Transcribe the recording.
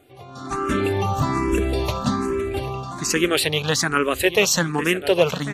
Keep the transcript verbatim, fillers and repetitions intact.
Y seguimos en Iglesia en Albacete, es el momento del rincón.